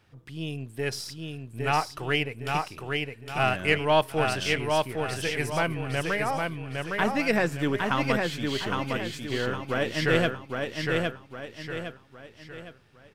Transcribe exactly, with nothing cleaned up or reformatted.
being this being this not great at not kicking, great at uh, in Raw Force uh, in Raw Force is, is my memory is my memory I think it has to do with how much how much here right and they have right and they have right and they have right and they have